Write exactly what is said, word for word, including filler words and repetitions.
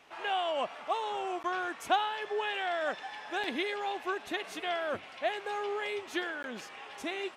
No, overtime winner, the hero for Kitchener, and the Rangers take